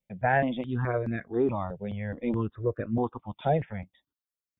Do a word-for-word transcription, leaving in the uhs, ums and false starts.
advantage that you have in that radar when you're able to look at multiple time frames.